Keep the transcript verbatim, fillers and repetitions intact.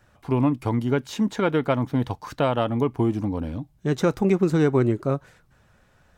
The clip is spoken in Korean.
앞으로는 경기가 침체가 될 가능성이 더 크다라는 걸 보여주는 거네요. 예, 제가 통계 분석해 보니까